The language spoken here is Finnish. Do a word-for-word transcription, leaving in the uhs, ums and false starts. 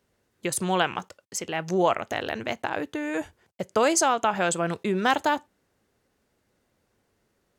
jos molemmat silleen vuorotellen vetäytyy. Et toisaalta he olisivat voinut ymmärtää